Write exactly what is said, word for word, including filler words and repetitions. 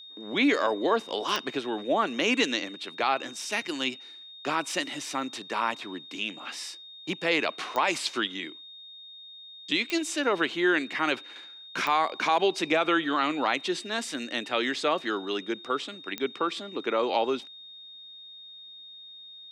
we are worth a lot because we're, one, made in the image of God, and secondly, God sent his son to die to redeem us. He paid a price for you. So you can sit over here and kind of co- cobble together your own righteousness and, and tell yourself you're a really good person, pretty good person. Look at all, all those